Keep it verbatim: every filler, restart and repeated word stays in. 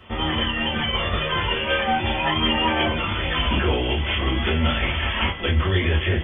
Gold through the night. The greatest hits.